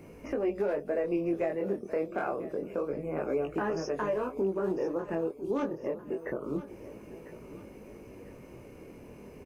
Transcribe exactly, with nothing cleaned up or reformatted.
Really good, but I mean, you got into the same problems that children have, or young people I, have. I often wonder what I would have become